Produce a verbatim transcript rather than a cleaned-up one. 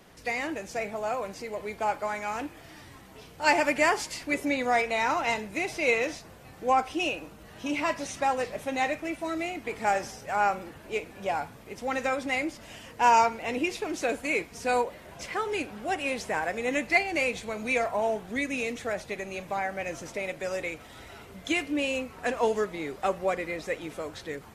stand and say hello and see what we've got going on. I have a guest with me right now, and this is Joaquin. He had to spell it phonetically for me because, um, it, yeah, it's one of those names. Um, and he's from Sotheby. So tell me, what is that? I mean, in a day and age when we are all really interested in the environment and sustainability, give me an overview of what it is that you folks do.